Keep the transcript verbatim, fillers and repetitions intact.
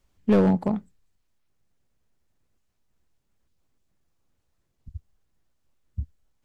लोगों को।